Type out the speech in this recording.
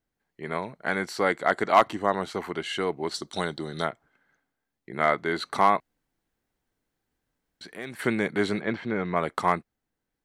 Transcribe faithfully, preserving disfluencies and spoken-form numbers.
You know, and it's like I could occupy myself with a show, but what's the point of doing that? You know, there's con there's infinite there's an infinite amount of content